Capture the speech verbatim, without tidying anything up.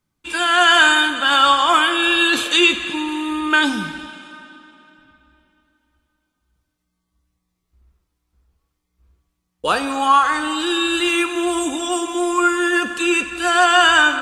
ويعلمهم